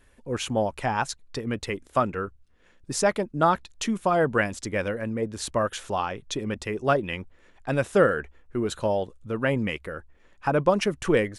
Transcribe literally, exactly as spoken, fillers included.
or small cask, to imitate thunder. The second knocked two firebrands together and made the sparks fly, to imitate lightning. And the third, who was called the Rainmaker, had a bunch of twigs